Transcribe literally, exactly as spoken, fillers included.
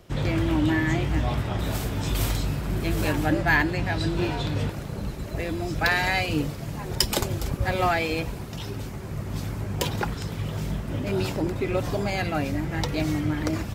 แกงหน่อไม้ค่ะแกงแบบหวานๆเลยค่ะวันนี้เติมลงไปอร่อยไม่มีผงชูรสก็ไม่อร่อยนะคะแกงหน่อไม้